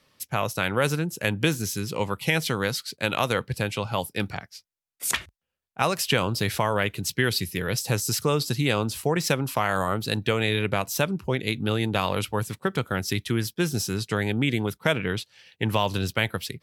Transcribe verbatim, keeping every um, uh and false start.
Palestine residents and businesses over cancer risks and other potential health impacts. Alex Jones, a far-right conspiracy theorist, has disclosed that he owns forty-seven firearms and donated about seven point eight million dollars worth of cryptocurrency to his businesses during a meeting with creditors involved in his bankruptcy.